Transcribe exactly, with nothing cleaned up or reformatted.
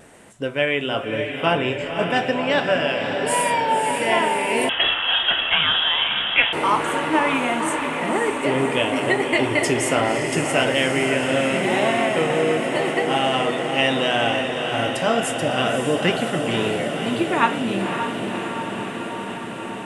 The very lovely, funny Bethany Evans. Yay! Awesome, how are you guys? Good. Doing good. In Tucson, Tucson area. Yeah. Um, and uh, uh, tell us, to, uh, well, thank you for being here. Thank you for having me.